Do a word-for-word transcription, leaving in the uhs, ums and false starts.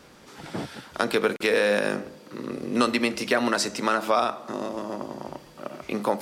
Anche perché non dimentichiamo una settimana fa uh, in conferenza